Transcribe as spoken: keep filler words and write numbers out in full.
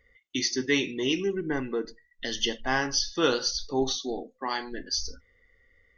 is today mainly remembered as Japan's first post-war prime minister.